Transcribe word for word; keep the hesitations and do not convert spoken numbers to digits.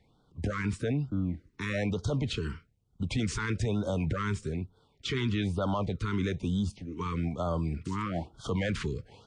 Bryanston, mm. and the temperature between Sandton and Bryanston changes the amount of time you let the yeast um, um, wow. ferment for.